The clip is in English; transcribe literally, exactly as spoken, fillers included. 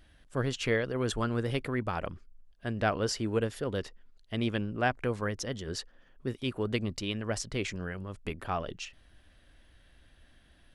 For his chair there was one with a hickory bottom, and doubtless he would have filled it, and even lapped over its edges, with equal dignity in the recitation room of Big College.